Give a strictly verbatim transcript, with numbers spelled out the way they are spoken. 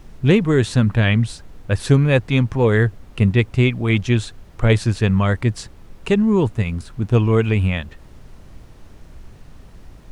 Laborers sometimes, assuming that the employer can dictate wages, prices, and markets, can rule things with a lordly hand.